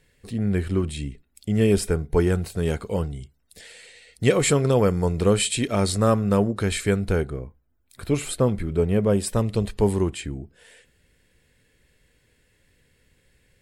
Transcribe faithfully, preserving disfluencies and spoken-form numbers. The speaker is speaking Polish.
innych ludzi i nie jestem pojętny jak oni. Nie osiągnąłem mądrości, a znam naukę świętego. Któż wstąpił do nieba i stamtąd powrócił?